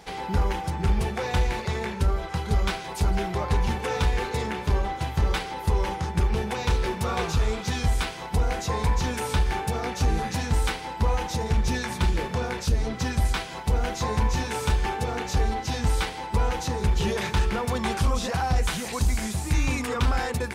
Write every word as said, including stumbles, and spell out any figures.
No, no more waiting, no good. Tell me what are you waiting for, for, for? No more waiting. World changes, world changes, world changes, world changes. World changes, world changes, world changes, world changes. Yeah, now when you close your eyes, yeah, what do you see in your mind?